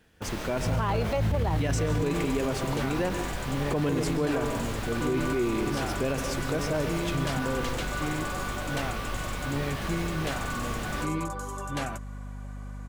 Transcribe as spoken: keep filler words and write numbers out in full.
a su casa, ay, ya sea un güey que lleva su comida, como en la escuela, el güey que se espera hasta su casa y chingos.